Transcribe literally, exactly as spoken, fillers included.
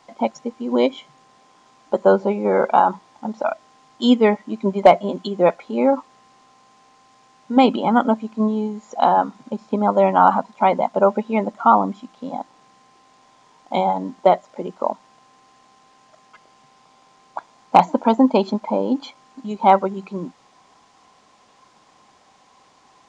text if you wish. But those are your, um, I'm sorry, either, you can do that in either up here. Maybe, I don't know if you can use um, H T M L there or not, I'll have to try that. But over here in the columns you can. And that's pretty cool. That's the presentation page. You have where you can